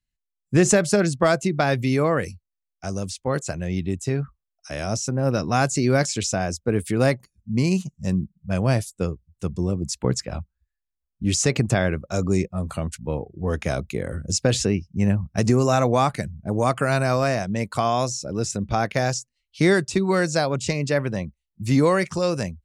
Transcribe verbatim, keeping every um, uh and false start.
This episode is brought to you by Vuori. I love sports. I know you do too. I also know that lots of you exercise, but if you're like me and my wife, the, the beloved sports gal, you're sick and tired of ugly, uncomfortable workout gear. Especially, you know, I do a lot of walking. I walk around L A. I make calls. I listen to podcasts. Here are two words that will change everything. Vuori clothing.